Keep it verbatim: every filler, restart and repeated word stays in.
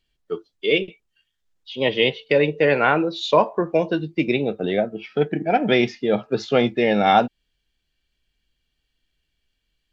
que eu fiquei, tinha gente que era internada só por conta do tigrinho, tá ligado? Acho que foi a primeira vez que uma pessoa internada